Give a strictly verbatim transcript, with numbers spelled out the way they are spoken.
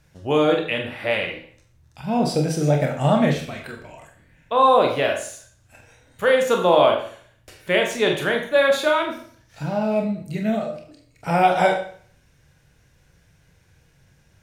Wood and hay. Oh, so this is like an Amish biker bar. Oh, yes. Praise the Lord. Fancy a drink there, Sean? Um, you know, uh, I...